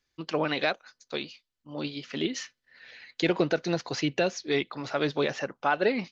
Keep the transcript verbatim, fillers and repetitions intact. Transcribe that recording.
No te lo voy a negar, estoy muy feliz. Quiero contarte unas cositas. Eh, como sabes, voy a ser padre.